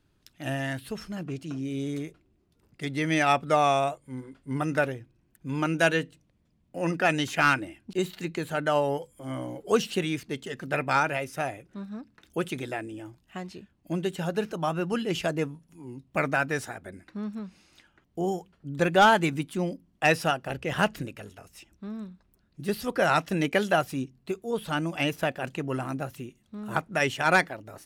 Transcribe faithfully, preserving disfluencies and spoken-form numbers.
सुफना बेटी ये कि जिमें आपदा मंदिर है, मंदिर उनका निशान है। इस तरीके साडा उस शरीफ दे एक दरबार ऐसा है उच गिलानिया। हाँ जी। उनदे हजरत बाबे बुल्ले शाह दे परदादे साहब ने वो दरगाह दे विचों ऐसा करके हाथ निकलदा सी। जिस वक्त हाथ निकलदा सी ते वो सानू ऐसा करके बुलांदा सी, हाथ दा इशारा करदा सी।